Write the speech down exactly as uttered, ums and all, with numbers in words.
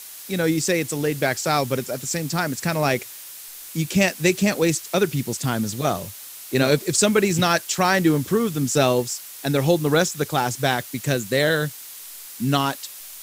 you know, you say it's a laid back style, but it's at the same time, it's kind of like you can't, they can't waste other people's time as well. You know, if, if somebody's not trying to improve themselves and they're holding the rest of the class back because they're not